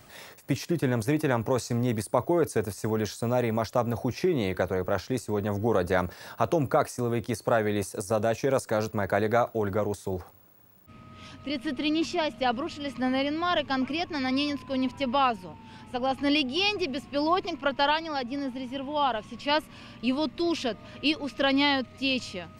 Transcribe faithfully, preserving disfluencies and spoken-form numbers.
Впечатлительным зрителям просим не беспокоиться. Это всего лишь сценарий масштабных учений, которые прошли сегодня в городе. О том, как силовики справились с задачей, расскажет моя коллега Ольга Русул. тридцать три несчастья обрушились на Нарьян-Мар и конкретно на Ненецкую нефтебазу. Согласно легенде, беспилотник протаранил один из резервуаров. Сейчас его тушат и устраняют течи.